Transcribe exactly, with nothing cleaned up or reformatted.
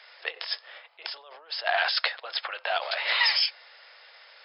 It's, it's LaRusse-esque, let's put it that way.